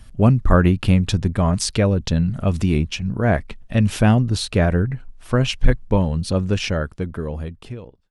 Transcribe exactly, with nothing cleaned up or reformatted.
One party came to the gaunt skeleton of the ancient wreck and found the scattered, fresh-picked bones of the shark the girl had killed.